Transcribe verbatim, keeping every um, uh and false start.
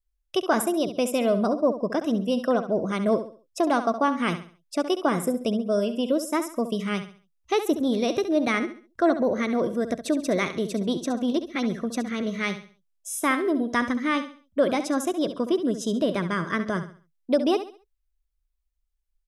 Kết quả xét nghiệm pê xê rờ mẫu gộp của các thành viên câu lạc bộ Hà Nội, trong đó có Quang Hải, cho kết quả dương tính với virus SARS-xê o vê hai. Hết dịp nghỉ lễ Tết Nguyên đán, câu lạc bộ Hà Nội vừa tập trung trở lại để chuẩn bị cho V-League hai nghìn không trăm hai mươi hai. Sáng ngày tám tháng hai, đội đã cho xét nghiệm covid mười chín để đảm bảo an toàn. Được biết,